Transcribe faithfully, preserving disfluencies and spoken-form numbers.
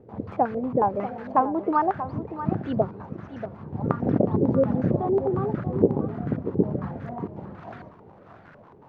चांगली जागा आहे. सांगू तुम्हाला सांगू तुम्हाला ती बघा ती बघा. जर दिसतं ना तुम्हाला